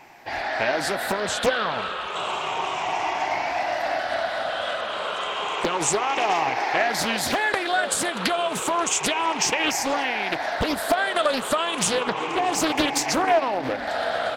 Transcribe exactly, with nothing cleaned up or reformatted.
Has a first down. Calzada, as he's hit, he lets it go. First down, Chase Lane. He finally finds him as he gets drilled.